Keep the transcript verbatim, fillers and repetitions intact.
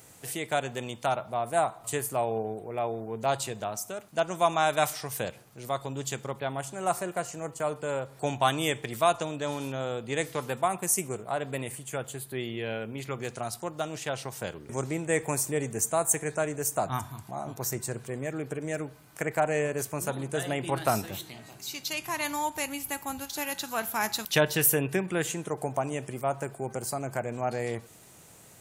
Fiecare demnitar va avea acces la o, la o Dacia Duster, dar nu va mai avea șofer. Își va conduce propria mașină, la fel ca și în orice altă companie privată, unde un uh, director de bancă, sigur, are beneficiul acestui uh, mijloc de transport, dar nu și a șoferului. Vorbim de consilierii de stat, secretarii de stat. Aha. Nu poți să-i ceri premierului. Premierul cred că are responsabilități nu, mai importante. Și cei care nu au permis de conducere, ce vor face? Ceea ce se întâmplă și într-o companie privată cu o persoană care nu are